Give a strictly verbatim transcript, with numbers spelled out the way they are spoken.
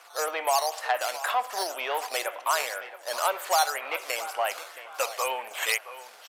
Early models had uncomfortable wheels made of iron and unflattering nicknames like the Bone King.